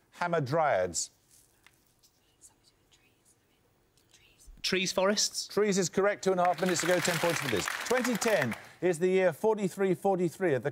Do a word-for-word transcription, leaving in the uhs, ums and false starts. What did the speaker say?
Hamadryads. Trees, forests? Trees is correct. Two and a half minutes to go, ten points for this. twenty ten is the year forty-three forty-three of the